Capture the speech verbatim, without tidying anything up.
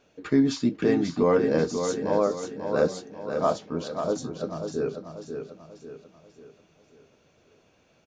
It previously been regarded as a smaller, less prosperous cousin of the two.